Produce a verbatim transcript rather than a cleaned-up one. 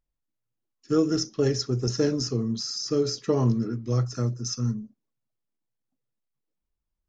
Fill this place with a sandstorm so strong that it blocks out the sun.